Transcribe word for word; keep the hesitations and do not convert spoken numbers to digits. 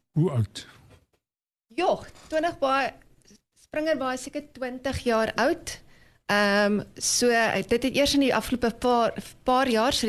Hoe oud? Jo, twintig baie, Springer baie seker twintig jaar oud. Um, so, dit het eers in die afgelope paar, paar jaar, so